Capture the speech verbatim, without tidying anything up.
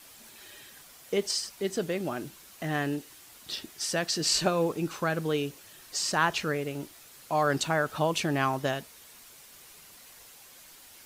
It's it's a big one, and sex is so incredibly saturating our entire culture now that